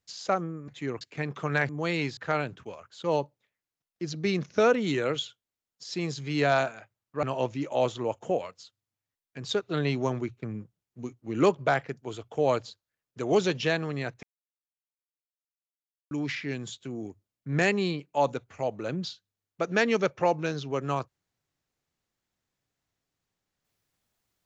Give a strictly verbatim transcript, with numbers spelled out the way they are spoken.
some materials can connect ways current works. So it's been thirty years since the uh, run of the Oslo Accords. And certainly when we can we, we look back at those accords, there was a genuine attempt solutions to many of the problems, but many of the problems were not